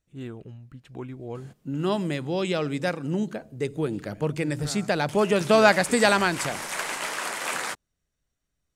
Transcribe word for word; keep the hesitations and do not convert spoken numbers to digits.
Y un beach voleibol. No me voy a olvidar nunca de Cuenca, porque necesita el apoyo de toda Castilla-La Mancha.